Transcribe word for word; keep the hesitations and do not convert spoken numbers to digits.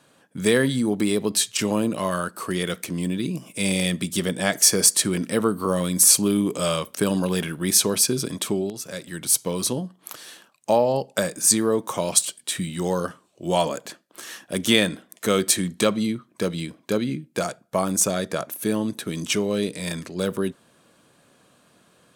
There you will be able to join our creative community and be given access to an ever-growing slew of film-related resources and tools at your disposal, all at zero cost to your wallet. Again, go to w w w dot bonsai dot film to enjoy and leverage